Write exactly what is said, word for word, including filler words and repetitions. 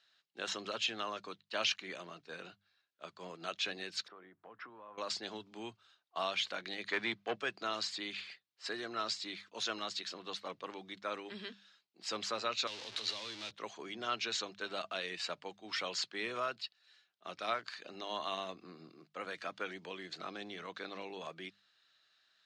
Ja som začínal ako ťažký amatér, ako nadšenec, ktorý počúva vlastne hudbu a až tak niekedy po pätnástich, sedemnástich, osemnástich som dostal prvú gitaru. Mm-hmm. Som sa začal o to zaujímať trochu ináč, že som teda aj sa pokúšal spievať a tak. No a prvé kapely boli v znamení rock'n'rollu a beat.